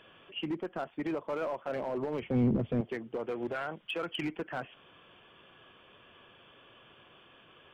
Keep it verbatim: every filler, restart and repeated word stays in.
کلیپ تصویری داخل آخرین آلبومشون مثلا که داده بودن، چرا کلیپ تصویری